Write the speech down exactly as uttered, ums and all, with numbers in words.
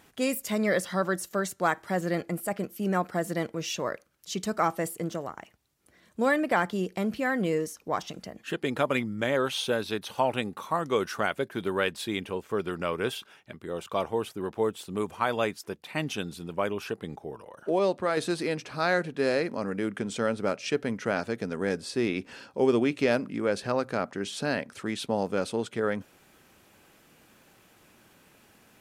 Gay's tenure as Harvard's first black president and second female president was short. She took office in July. Lauren McGockey, N P R News, Washington. Shipping company Maersk says it's halting cargo traffic through the Red Sea until further notice. N P R's Scott Horsley reports the move highlights the tensions in the vital shipping corridor. Oil prices inched higher today on renewed concerns about shipping traffic in the Red Sea. Over the weekend, U S helicopters sank three small vessels carrying